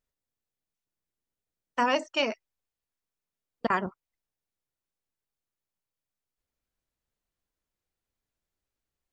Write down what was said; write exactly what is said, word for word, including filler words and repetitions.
¿Sabes qué? Claro.